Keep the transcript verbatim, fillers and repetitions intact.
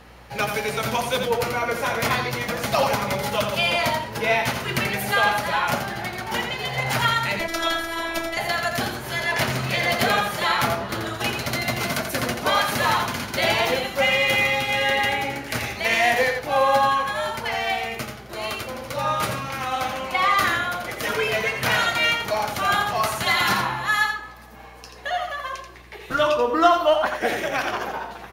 Nothing is impossible when I'm having having you restored. I'm unstoppable. Yeah, yeah. We bring the stars out. We bring the women in the top. And it's awesome. Let's have a toast to celebration. Get the dogs out. Do the weekend until we pass out. Let it rain. Let it pour away. We can go down until we hit the ground and pass out. Loco, loco.